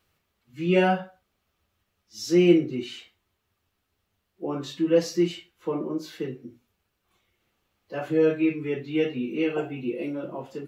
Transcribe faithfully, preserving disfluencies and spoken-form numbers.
Wir sehen dich und du lässt dich von uns finden. Dafür geben wir dir die Ehre wie die Engel auf dem